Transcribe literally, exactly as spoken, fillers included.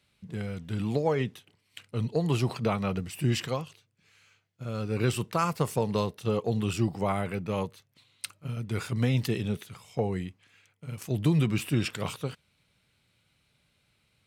de Deloitte een onderzoek gedaan naar de bestuurskracht. Uh, de resultaten van dat uh, onderzoek waren dat uh, de gemeente in het Gooi uh, voldoende bestuurskrachtig